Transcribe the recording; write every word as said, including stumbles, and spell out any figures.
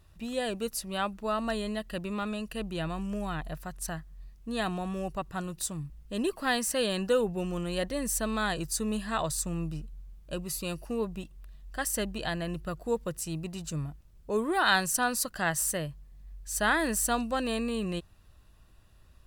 bia ebetumi aboa ama yenya ka bi ma menka bi amamu a efata ni amamu papa no tum. Eni kwan se yende ubomu no yede nsɛm a etumi ha osom bi, abusuankuo bi, kasa bi ananipakuo pɔtee bi di dwuma. Owura ansan so ka se, saa nsɛm bɔne ne ne